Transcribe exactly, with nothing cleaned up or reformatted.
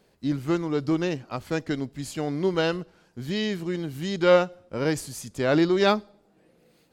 Il veut nous le donner afin que nous puissions nous-mêmes vivre une vie de ressuscité. Alléluia.